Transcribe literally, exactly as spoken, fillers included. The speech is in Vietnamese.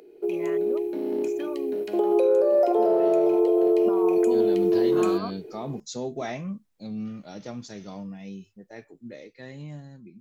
Này là nước xương bò thu. Nên là mình thấy là Đó. có một số quán ừm, ở trong Sài Gòn này người ta cũng để cái uh, biển